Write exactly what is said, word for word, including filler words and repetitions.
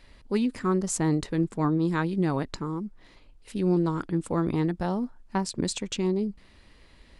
Will you condescend to inform me how you know it, Tom, if you will not inform Annabel?" asked Mister Channing.